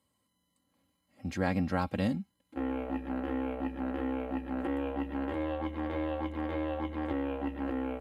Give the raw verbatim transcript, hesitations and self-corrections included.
and drag and drop it in.